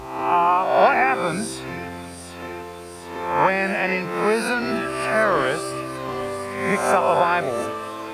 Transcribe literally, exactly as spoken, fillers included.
Uh, what happens when an imprisoned terrorist picks up a Bible?